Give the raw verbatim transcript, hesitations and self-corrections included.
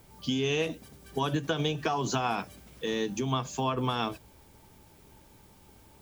que é, pode também causar é, de uma forma